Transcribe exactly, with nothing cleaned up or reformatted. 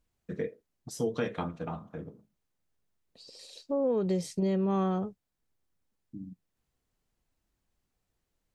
で、爽快感みたいなのあったりとか。そうですね。まあ、うん。